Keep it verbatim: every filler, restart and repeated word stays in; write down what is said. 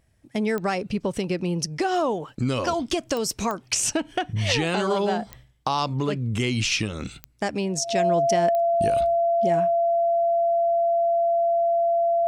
And you're right. People think it means go. No. Go get those parks. General that. obligation. Like, that means general debt. Yeah. Yeah.